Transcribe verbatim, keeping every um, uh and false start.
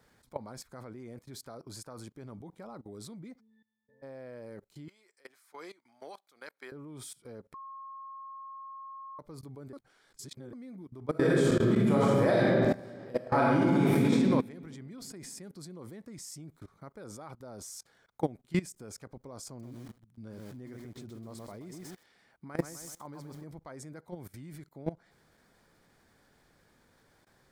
Palmares ficava ali entre os, os estados de Pernambuco e Alagoas. Zumbi, é, que ele foi morto, né, pelos é, tropas do Bandeirante. No domingo do Bandeirante do Rio Jorge Velho, ali em vinte de novembro de mil seiscentos e noventa e cinco, apesar das conquistas que a população, né, negra tem tido no nosso país, mas, ao mesmo tempo, o país ainda convive com